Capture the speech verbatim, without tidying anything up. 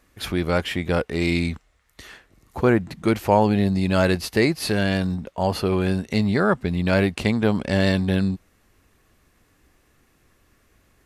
So we've actually got a quite a good following in the United States and also in, in Europe, in the United Kingdom, and in